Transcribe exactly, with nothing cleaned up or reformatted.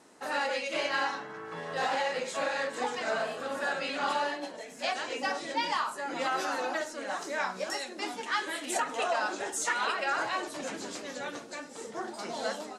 Für die Kinder, daher ich schön zu stören und für mich wollen. Jetzt ist das schneller. Ja, das so lang. Ja. Ihr müsst ein bisschen anziehen. Zackiger. Zackiger.